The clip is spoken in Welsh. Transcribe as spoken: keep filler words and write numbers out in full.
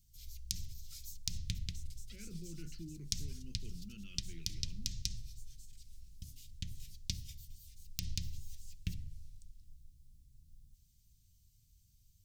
Er bod y tŵr crwn hwn yn adfeilion,